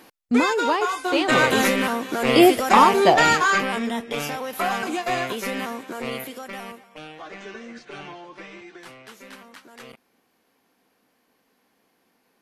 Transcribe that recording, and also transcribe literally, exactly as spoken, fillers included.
My wife's family is awesome.